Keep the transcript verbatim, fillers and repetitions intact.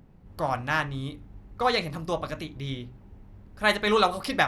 ก่อนหน้านี้ก็ยังเห็นทำตัวปกติดีใครจะไปรู้แล้วเขาคิดแบบ